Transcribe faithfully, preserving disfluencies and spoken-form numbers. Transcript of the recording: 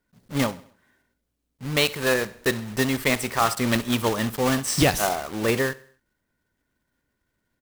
you know, make the, the, the new fancy costume an evil influence yes. uh, later.